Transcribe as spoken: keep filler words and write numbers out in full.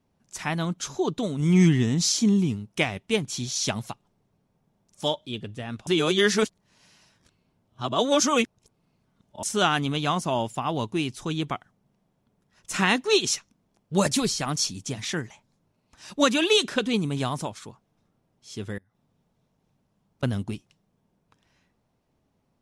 才能触动女人心灵，改变其想法。For example， 自由一说，好吧，我说是啊，你们杨嫂罚我跪搓衣板，才跪下，我就想起一件事来，我就立刻对你们杨嫂说：“媳妇儿，不能跪。